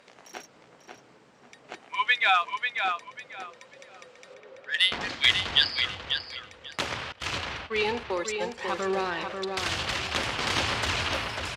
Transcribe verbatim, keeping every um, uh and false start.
Moving out, moving out, moving out, moving out. Ready, just waiting, just waiting, just waiting, just waiting. Reinforcements have arrived. Have arrived.